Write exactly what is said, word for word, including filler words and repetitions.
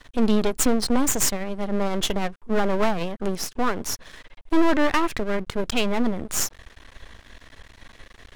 Indeed, it seems necessary that a man should have run away at least once, in order afterward to attain eminence.